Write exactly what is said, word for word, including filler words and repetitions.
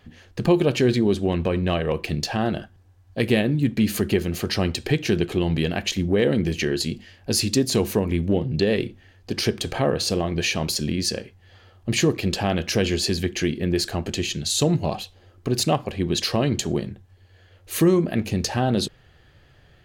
The polka dot jersey was worn by Nairo Quintana. Again, you'd be forgiven for trying to picture the Colombian actually wearing the jersey, as he did so for only one day, the trip to Paris along the Champs-Élysées. I'm sure Quintana treasures his victory in this competition somewhat, but it's not what he was trying to win. Froome and Quintana's